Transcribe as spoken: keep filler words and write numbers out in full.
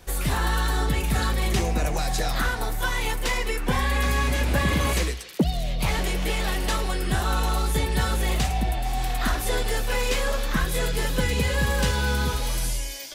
Coming, coming. You better watch out. I'm on fire, baby, burning, burning. Feel it. Heavy feel like no one knows it, knows it. I'm too good for you. I'm too good for you.